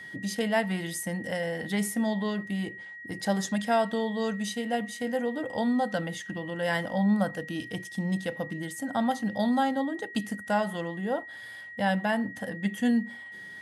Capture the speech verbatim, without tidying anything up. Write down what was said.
Bir şeyler verirsin. E, resim olur, bir e, çalışma kağıdı olur, bir şeyler bir şeyler olur. Onunla da meşgul olur. Yani onunla da bir etkinlik yapabilirsin. Ama şimdi online olunca bir tık daha zor oluyor. Yani ben ta- bütün